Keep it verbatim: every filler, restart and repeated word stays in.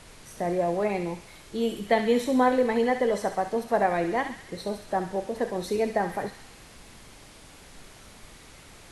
Estaría bueno. Y, y también sumarle, imagínate, los zapatos para bailar. Esos tampoco se consiguen tan fácil.